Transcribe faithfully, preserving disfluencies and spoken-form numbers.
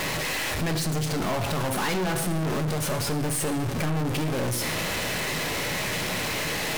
Menschen sich dann auch darauf einlassen und das auch so ein bisschen gang und gäbe ist.